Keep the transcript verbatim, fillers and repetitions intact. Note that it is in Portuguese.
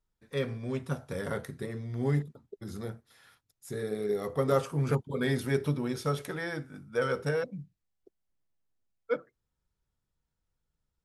É muita terra que tem muita coisa, né? Você, quando eu acho que um japonês vê tudo isso, acho que ele deve até